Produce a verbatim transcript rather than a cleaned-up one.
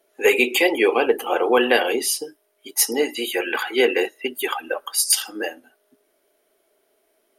Dagi kan yuɣal-d ɣer wallaɣ-is, yettnadi gar lexyalat i d-yexleq s ttexmam.